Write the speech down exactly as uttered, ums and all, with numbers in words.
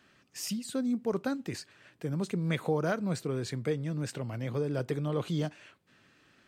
sí son importantes. Tenemos que mejorar nuestro desempeño, nuestro manejo de la tecnología,